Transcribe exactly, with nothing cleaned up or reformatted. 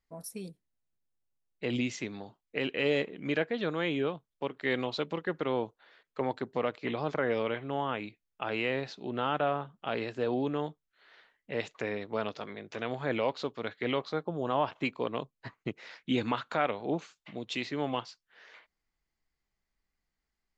Oh, sí. Elísimo. El, eh, mira que yo no he ido, porque no sé por qué, pero como que por aquí los alrededores no hay. Ahí es un Ara, ahí es de uno. Este, bueno, también tenemos el Oxxo, pero es que el Oxxo es como un abastico, ¿no? Y es más caro, uf, muchísimo más.